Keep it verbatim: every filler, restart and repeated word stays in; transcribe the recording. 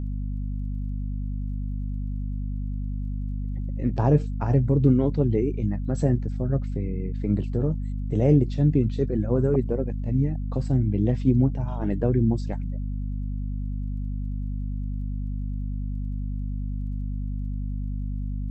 انت عارف عارف برضو النقطة اللي ايه، انك مثلا تتفرج في في انجلترا، تلاقي التشامبيونشيب اللي هو دوري الدرجة التانية، قسما بالله فيه متعة عن الدوري المصري عندنا.